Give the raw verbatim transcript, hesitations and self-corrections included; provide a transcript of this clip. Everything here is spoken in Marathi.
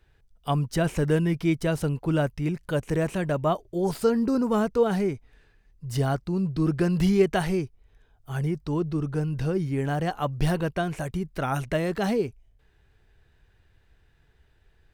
आमच्या सदनिकेच्या संकुलातील कचऱ्याचा डबा ओसंडून वाहतो आहे, ज्यातून दुर्गंधी येत आहे आणि तो दुर्गंध येणाऱ्या अभ्यागतांसाठी त्रासदायक आहे.